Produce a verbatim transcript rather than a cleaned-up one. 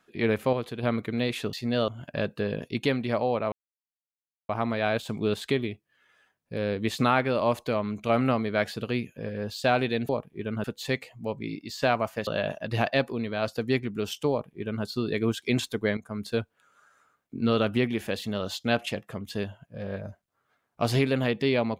eller i forhold til det her med gymnasiet, signeret, at øh, igennem de her år, der var ham og jeg som uadskillige. Øh, vi snakkede ofte om drømmene om iværksætteri, øh, særligt inden for i den her tech, hvor vi især var fast af, af det her app-univers, der virkelig blev stort i den her tid. Jeg kan huske, Instagram kom til, noget der virkelig fascinerede, Snapchat kom til, øh, og så hele den her idé om at